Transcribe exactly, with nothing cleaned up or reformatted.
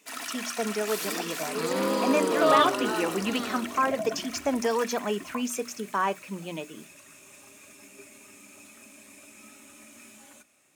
Teach Them Diligently event. And then throughout the year, when you become part of the Teach Them Diligently three sixty-five community.